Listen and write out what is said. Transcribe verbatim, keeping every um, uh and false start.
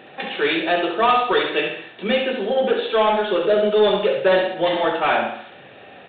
tree and the cross bracing to make this a little bit stronger so it doesn't go and get bent one more time.